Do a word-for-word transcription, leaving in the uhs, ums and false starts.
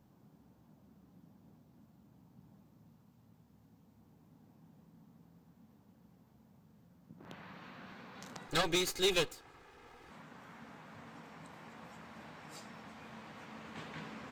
No, Beast, leave it.